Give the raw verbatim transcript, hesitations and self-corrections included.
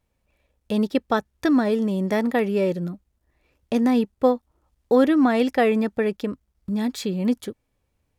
എനിക്ക് പത്ത് മൈൽ നീന്താൻ കഴിയായിരുന്നു, എന്നാ ഇപ്പോ ഒരു മൈൽ കഴിഞ്ഞപ്പഴക്കും ഞാൻ ക്ഷീണിച്ചു.